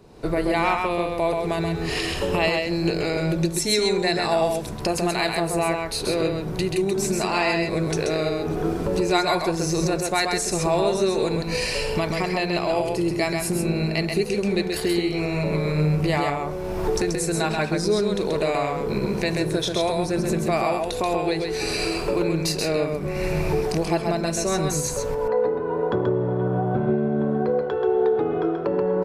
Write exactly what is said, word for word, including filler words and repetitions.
Über Jahre baut man halt eine Beziehung dann auf, dass man einfach sagt, die duzen ein und die sagen auch, das ist unser zweites Zuhause und man kann dann auch die ganzen Entwicklungen mitkriegen, ja, sind sie nachher gesund oder wenn sie verstorben sind, sind wir auch traurig und äh, wo hat man das sonst?